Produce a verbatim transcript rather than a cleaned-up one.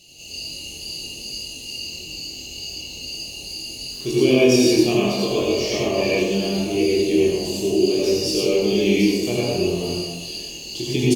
Because where this is kind of got like a sharp edge and here you're on full, it's sort of when you use the pattern on to continue